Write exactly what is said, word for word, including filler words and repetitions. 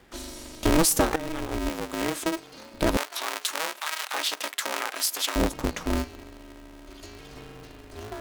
Die Muster erinnern an Hieroglyphen, deren Kontur an architekturartistische Hochkultur.